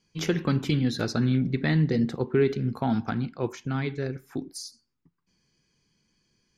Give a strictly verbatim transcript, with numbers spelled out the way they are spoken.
Mitchell continues as an independent operating company of Schneider Foods.